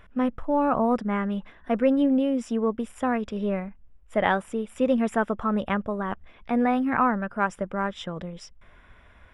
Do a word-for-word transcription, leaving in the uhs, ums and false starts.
"My poor old mammy, I bring you news you will be sorry to hear," said Elsie, seating herself upon the ample lap and laying her arm across the broad shoulders.